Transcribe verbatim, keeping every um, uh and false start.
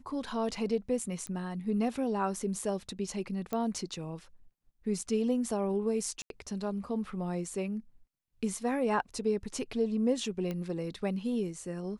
so-called hard-headed businessman who never allows himself to be taken advantage of, whose dealings are always strict and uncompromising, is very apt to be a particularly miserable invalid when he is ill.